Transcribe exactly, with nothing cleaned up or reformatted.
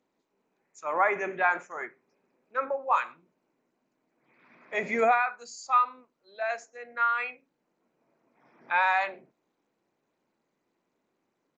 So I'll write them down for you. Number one, if you have the sum less than nine and